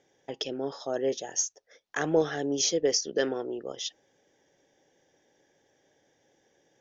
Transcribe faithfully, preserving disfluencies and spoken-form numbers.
درک ما خارج است، اما همیشه به سود ما میباشد.